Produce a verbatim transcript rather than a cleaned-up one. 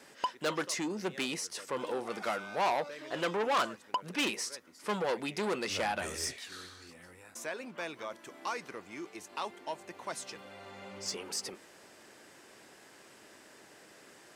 Number two, The Beast from Over the Garden Wall. And number one, The Beast from What We Do in the Shadows. Selling Bellegarde to either of you is out of the question. Seems to me.